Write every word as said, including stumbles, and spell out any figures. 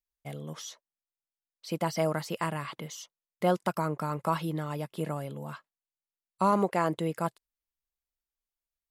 Ellus. Sitä seurasi ärähdys, telttakankaan kahinaa ja kiroilua. Aamu kääntyi kat...